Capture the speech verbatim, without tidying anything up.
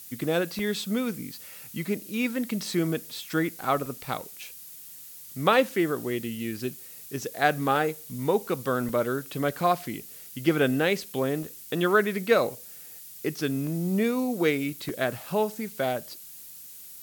You can add it to your smoothies. You can even consume it straight out of the pouch. My favorite way to use it is to add my mocha burn butter to my coffee. You give it a nice blend and you're ready to go. It's a new way to add healthy fats